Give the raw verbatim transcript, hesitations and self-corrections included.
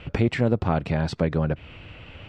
patron of the podcast by going to